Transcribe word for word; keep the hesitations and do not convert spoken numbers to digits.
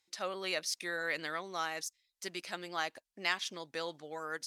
totally obscure in their own lives to becoming like national billboards